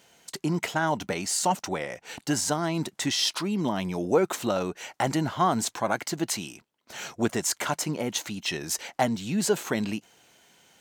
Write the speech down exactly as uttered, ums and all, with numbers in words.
in cloud-based software designed to streamline your workflow and enhance productivity. With its cutting-edge features and user-friendly